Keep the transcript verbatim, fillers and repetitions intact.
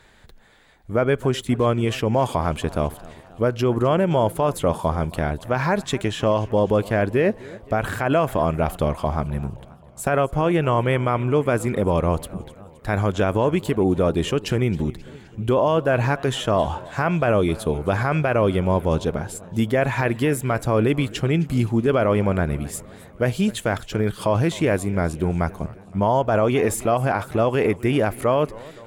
و به پشتیبانی شما خواهم شتافت و جبران مافات را خواهم کرد و هر چه که شاه بابا کرده بر خلاف آن رفتار خواهم نمود. سراپای نامه مملو از این عبارات بود. تنها جوابی که به او داده شد چنین بود: دعا در حق شاه هم برای تو و هم برای ما واجب است. دیگر هرگز مطالبی چنین بیهوده برای ما ننویس و هیچ وقت چنین خواهشی از این مظلوم مکن. ما برای اصلاح اخلاق عده‌ای افراد